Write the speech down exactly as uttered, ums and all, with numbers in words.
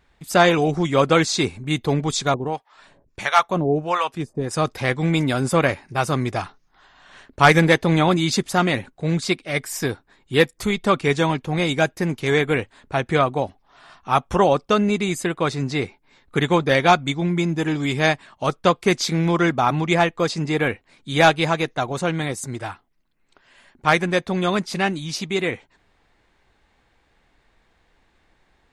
십사일 오후 여덟 시 미 동부 시각으로 백악관 오벌 오피스에서 대국민 연설에 나섭니다. 바이든 대통령은 이십삼일 공식 X, 옛 트위터 계정을 통해 이 같은 계획을 발표하고 앞으로 어떤 일이 있을 것인지 그리고 내가 미국민들을 위해 어떻게 직무를 마무리할 것인지를 이야기하겠다고 설명했습니다. 바이든 대통령은 지난 이십일일